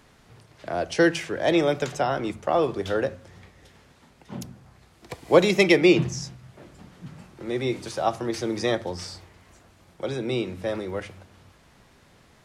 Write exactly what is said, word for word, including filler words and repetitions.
uh, church for any length of time, you've probably heard it. What do you think it means? Maybe just offer me some examples. What does it mean, family worship?